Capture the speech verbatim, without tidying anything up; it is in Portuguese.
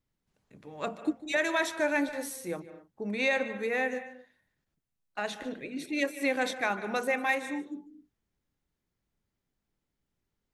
Bom, a comer eu acho que arranja-se sempre. Comer, beber, acho que isto ia se enrascando, mas é mais um.